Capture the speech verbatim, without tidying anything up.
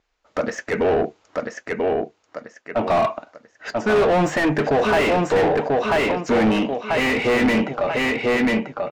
ったですけど、ですけど、なんか普通温泉ってこう入ると普通に平面っていうか平面っていうか